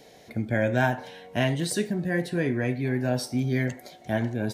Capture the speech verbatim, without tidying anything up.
Compare that, and just to compare to a regular Dusty here, and I'm gonna